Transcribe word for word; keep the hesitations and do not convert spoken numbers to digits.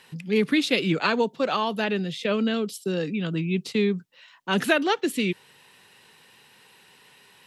We appreciate you. I will put all that in the show notes, the, you know, the YouTube, because uh, I'd love to see